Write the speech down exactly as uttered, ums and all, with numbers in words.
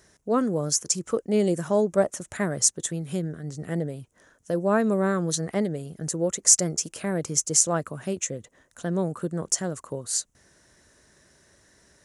One was that he put nearly the whole breadth of Paris between him and an enemy, though why Morin was an enemy and to what extent he carried his dislike or hatred, Clement could not tell, of course.